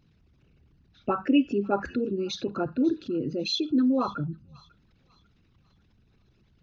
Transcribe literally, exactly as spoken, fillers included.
Покрытие фактурной штукатурки защитным лаком.